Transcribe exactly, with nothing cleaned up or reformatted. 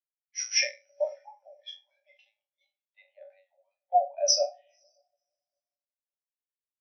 social og økonomisk udvikling i den her periode, hvor altså